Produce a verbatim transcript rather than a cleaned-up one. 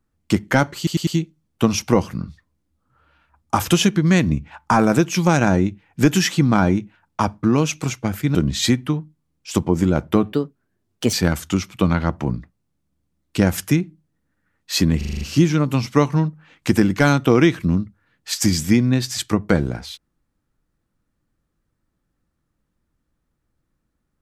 και κάποιοι τον σπρώχνουν. Αυτός επιμένει, αλλά δεν τους βαράει, δεν τους χυμάει, απλώς προσπαθεί να το νησί του, στο ποδήλατό του και σε αυτούς που τον αγαπούν. Και αυτοί συνεχίζουν να τον σπρώχνουν και τελικά να το ρίχνουν στις δίνες της προπέλας.